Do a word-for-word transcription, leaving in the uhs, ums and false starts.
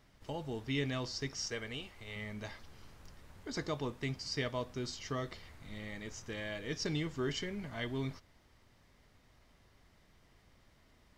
Volvo V N L six seventy, and there's a couple of things to say about this truck, and it's that it's a new version. I will include